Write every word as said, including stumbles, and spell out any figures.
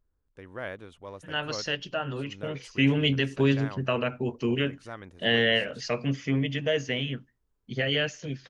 Terminava às sete da noite com um filme depois do Quintal da Cultura, é, só com filme de desenho. E aí, assim,